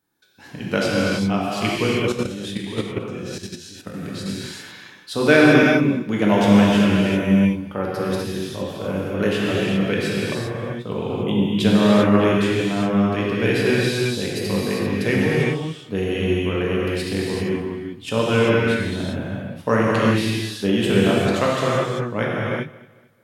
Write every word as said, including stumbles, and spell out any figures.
It doesn't have S Q L, but S Q L, but it's different business. So then we can also mention the characteristics of uh, relational databases. So in general, relational databases, they store data in tables, they relate this table with each other using uh, foreign keys. They usually have a structure, right?